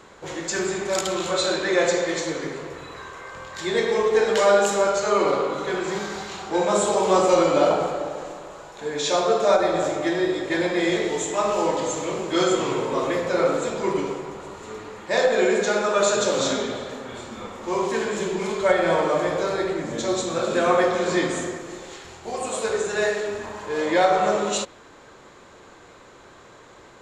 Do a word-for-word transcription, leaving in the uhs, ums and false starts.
İlçemizi imkanlarımız başarıyla gerçekleştirdik. Yine Korkuteli Mahalle sanatçılar olarak ülkemizin olmazsa olmazlarından e, şanlı tarihimizin gele, geleneği Osmanlı ordusunun göz nuru olan mehterhanemizi kurduk. Her birimiz canla başla çalışıp Korkutelimizin gurur kaynağı olan mehterhan ekibimizin çalışmalarını devam ettireceğiz. Bu hususta bizlere e, yardımlarını